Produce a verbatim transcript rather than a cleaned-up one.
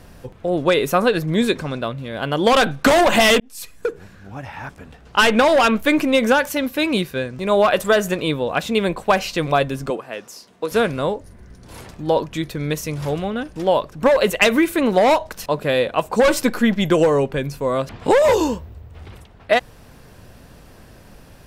Oh wait, it sounds like there's music coming down here and a lot of goat heads. What happened? I know, I'm thinking the exact same thing, Ethan. You know what? It's Resident Evil. I shouldn't even question why there's goat heads. Was there a note? Locked due to missing homeowner? Locked. Bro, is everything locked? Okay, of course the creepy door opens for us. Oh!